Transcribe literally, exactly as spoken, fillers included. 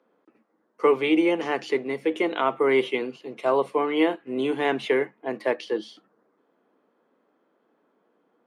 Providian had significant operations in California, New Hampshire, and Texas.